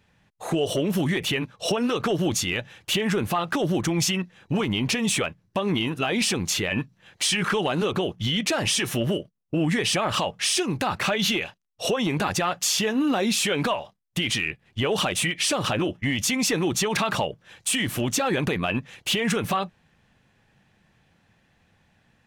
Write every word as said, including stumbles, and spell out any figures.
火红五月天欢乐购物节，天润发购物中心为您甄选，帮您来省钱，吃喝玩乐购一站式服务。五月十二号盛大开业，欢迎大家前来选购。地址：由海区上海路与经线路交叉口，巨福家园北门，天润发。